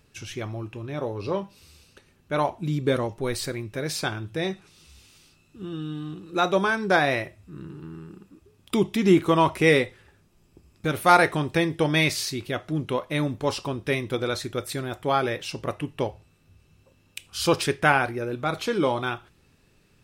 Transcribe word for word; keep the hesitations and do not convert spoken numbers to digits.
sia molto oneroso, però libero può essere interessante. Mm, la domanda è, mm, tutti dicono che per fare contento Messi, che appunto è un po' scontento della situazione attuale, soprattutto societaria del Barcellona,